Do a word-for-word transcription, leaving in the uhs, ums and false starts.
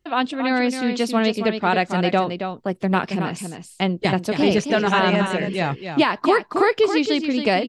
entrepreneurs, entrepreneurs who just want to make a good product, and they don't, they don't like, they're not chemists, chemists. and yeah, that's okay. They just don't know how to answer. Yeah. Yeah. Yeah. Cork, yeah. Cork, Cork is Cork usually is pretty usually good.